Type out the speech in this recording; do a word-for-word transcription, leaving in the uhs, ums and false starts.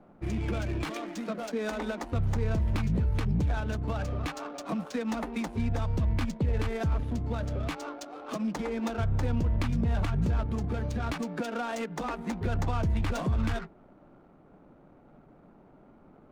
सबसे अलग सबसे असली जिस्म कैलिबर, हमसे मस्ती सीधा पप्पी तेरे आंसू पर। हम गेम रखते मुट्ठी में, हाँ जादूगर जादूगर आए बाजीगर बाजीगर। हमें